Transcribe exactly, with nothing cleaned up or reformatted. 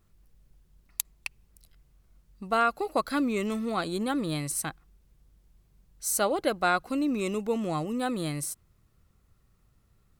Baako kɔka mmienu ho a yɛnya mmiɛnsa. Sɛ wode baako ne mmienu bɔ mu a wonya mmiɛnsa.